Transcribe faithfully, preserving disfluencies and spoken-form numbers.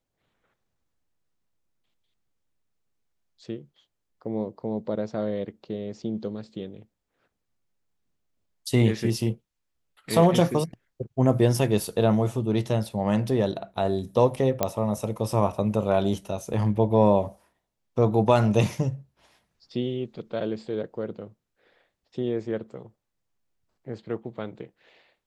¿sí? Como, como para saber qué síntomas tiene. Sí, sí, Ese, sí. Son e- muchas ese, cosas que uno piensa que s- eran muy futuristas en su momento y al, al toque pasaron a ser cosas bastante realistas. Es un poco preocupante. sí, total, estoy de acuerdo. Sí, es cierto, es preocupante.